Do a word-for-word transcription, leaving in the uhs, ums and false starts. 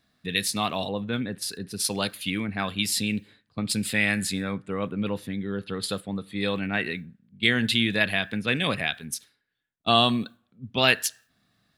that it's not all of them. It's it's a select few, and how he's seen Clemson fans, you know, throw up the middle finger, throw stuff on the field. And I, I guarantee you that happens. I know it happens. Um, but